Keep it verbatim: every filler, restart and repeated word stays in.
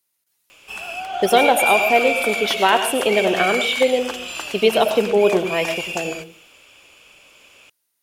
Besonders auffällig sind die schwarzen inneren Armschwingen, die bis auf den Boden reichen können.